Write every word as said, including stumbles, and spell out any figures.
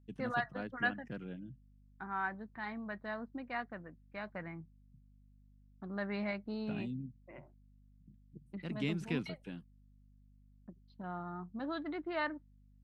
उसके इतना बाद जो सरप्राइज थोड़ा प्लान सा, कर रहे हैं। हाँ जो टाइम बचा है उसमें क्या कर क्या करें, मतलब ये है कि टाइम, यार इसमें तो गेम्स खेल पूरी। सकते हैं। अच्छा, मैं सोच रही थी यार